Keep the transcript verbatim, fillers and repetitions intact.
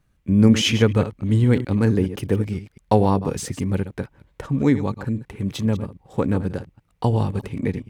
ꯅꯨꯡꯁꯤꯔꯕ ꯃꯤꯑꯣꯏ ꯑꯃ ꯂꯩꯈꯤꯗꯕꯒꯤ ꯑꯋꯥꯕ ꯑꯁꯤꯒꯤ ꯃꯔꯛꯇ ꯊꯝꯃꯣꯏ-ꯋꯥꯈꯟ ꯊꯦꯝꯖꯤꯟꯅꯕ ꯍꯣꯠꯅꯕꯗ ꯑꯋꯥꯕ ꯊꯦꯡꯅꯔꯤ꯫